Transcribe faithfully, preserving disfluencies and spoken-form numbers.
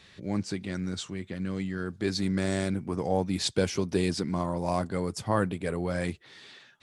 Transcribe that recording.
once again this week. I know you're a busy man with all these special days at Mar-a-Lago. It's hard to get away.